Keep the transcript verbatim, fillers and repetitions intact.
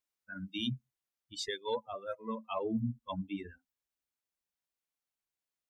Dandie y llegó a verlo aún con vida.